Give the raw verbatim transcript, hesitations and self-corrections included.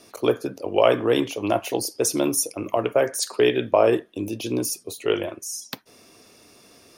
collected a wide range of natural specimens and artifacts created by Indigenous Australians.